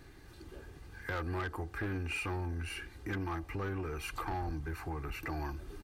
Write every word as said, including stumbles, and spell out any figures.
Add Michael Penn's songs in my playlist Calm Before the Storm.